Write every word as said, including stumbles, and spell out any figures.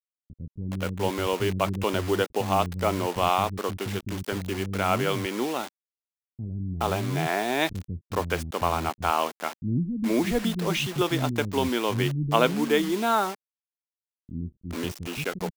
Teplomilovi, pak to nebude pohádka nová, protože tu jsem ti vyprávěl minule. Ale ne, protestovala Natálka. Může být o Šídlovi a Teplomilovi, ale bude jiná. Myslíš jako